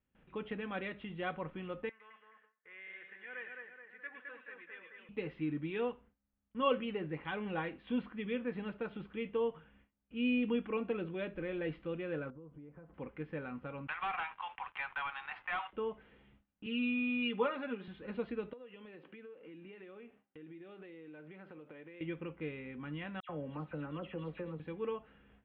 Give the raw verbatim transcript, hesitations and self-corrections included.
Coche de mariachi, ya por fin lo tengo. Eh, señores, si te gustó este video y te sirvió, no olvides dejar un like, suscribirte si no estás suscrito, y muy pronto les voy a traer la historia de las dos viejas, por qué se lanzaron del barranco, por qué andaban en este auto. Y bueno, eso ha sido todo. Yo me despido el día de hoy. El video de las viejas se lo traeré yo creo que mañana o más en la noche, no sé, no estoy seguro.